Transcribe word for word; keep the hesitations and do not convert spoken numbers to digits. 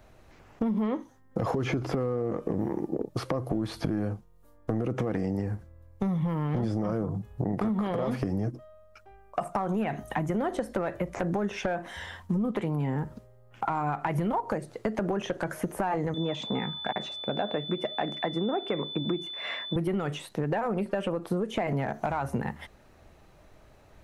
Угу. Хочется спокойствия, умиротворения. Угу. Не знаю, как угу. прав я, нет? Вполне. Одиночество – это больше внутреннее, а одинокость – это больше как социально внешнее качество, да, то есть быть одиноким и быть в одиночестве, да, у них даже вот звучание разное.